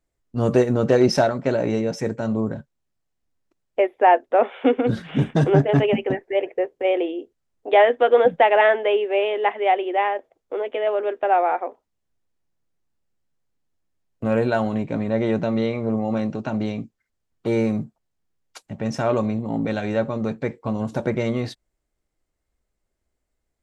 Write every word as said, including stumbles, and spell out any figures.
No te, no te avisaron que la vida iba a ser tan dura. Exacto. Uno siempre quiere crecer y crecer y ya después que uno está grande y ve la realidad, uno quiere volver para abajo. No eres la única. Mira que yo también en algún momento también eh, he pensado lo mismo. Hombre, la vida cuando, es pe- cuando uno está pequeño es